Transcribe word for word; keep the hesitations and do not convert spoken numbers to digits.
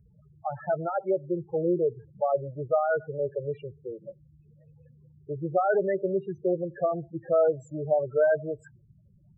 have not yet been polluted by the desire to make a mission statement. The desire to make a mission statement comes because you have a graduate